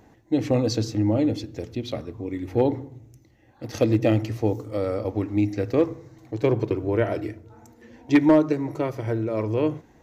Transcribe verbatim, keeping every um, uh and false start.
شلون اسست الماي نفس الترتيب صعد البوري لفوق، تخلي تانكي فوق ابو المية لتر وتربط البوري عليه. جيب مادة مكافحة للأرض